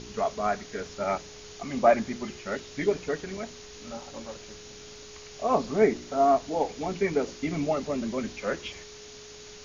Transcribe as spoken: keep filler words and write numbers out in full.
drop by because uh, I'm inviting people to church. Do you go to church anywhere? No, I don't go to church. Oh, great. Uh, well, one thing that's even more important than going to church